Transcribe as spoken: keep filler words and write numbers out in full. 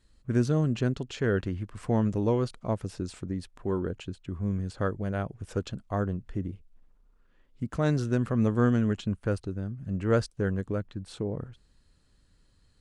With his own gentle charity he performed the lowest offices for these poor wretches to whom his heart went out with such an ardent pity. He cleansed them from the vermin which infested them, and dressed their neglected sores.